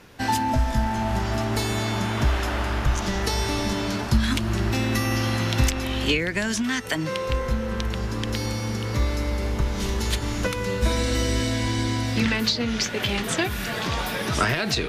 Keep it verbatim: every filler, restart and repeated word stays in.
Here goes nothing. You mentioned the cancer? I had to.